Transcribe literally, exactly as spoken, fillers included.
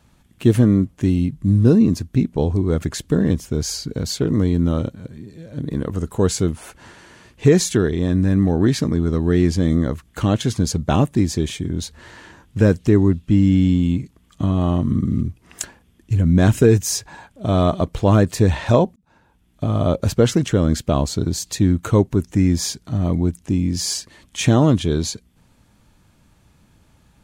given the millions of people who have experienced this, uh, certainly in the, I mean, over the course of history, and then more recently with a raising of consciousness about these issues, that there would be, um, you know, methods uh, applied to help, uh, especially trailing spouses, to cope with these uh, with these challenges.